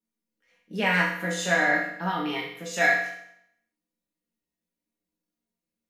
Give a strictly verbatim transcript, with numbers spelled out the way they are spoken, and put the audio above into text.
Yeah, for sure. Oh, man, for sure.